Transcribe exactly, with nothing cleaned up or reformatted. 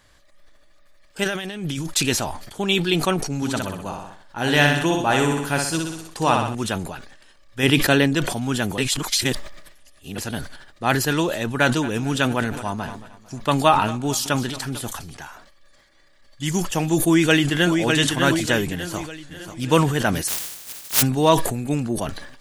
회담에는 미국 측에서 토니 블링컨 국무장관과 알레한드로 마요르카스 국토안보부 장관, 메릭 갈랜드 법무장관의 출席. 이에서는 마르셀로 에브라드 외무장관을 포함한 국방과 안보 수장들이 참석합니다. 미국 정부 고위 관리들은 어제 전화 기자회견에서 이번 회담에서 안보와 공공보건,